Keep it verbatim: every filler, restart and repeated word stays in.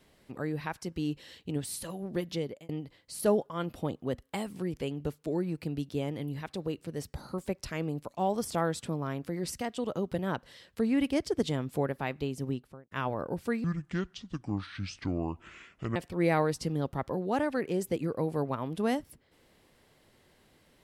or you have to be, you know, so rigid and so on point with everything before you can begin. And you have to wait for this perfect timing for all the stars to align, for your schedule to open up, for you to get to the gym four to five days a week for an hour, or for you to get to the grocery store and have three hours to meal prep, or whatever it is that you're overwhelmed with.